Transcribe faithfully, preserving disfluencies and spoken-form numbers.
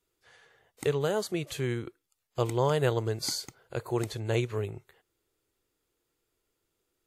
It allows me to align elements according to neighboring.